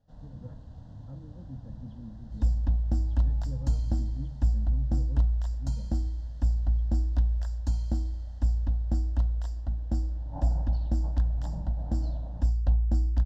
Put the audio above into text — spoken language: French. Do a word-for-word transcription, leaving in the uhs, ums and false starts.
Amoureux de ta vision immédiate, l'éclaireur public d'un dangereux rival.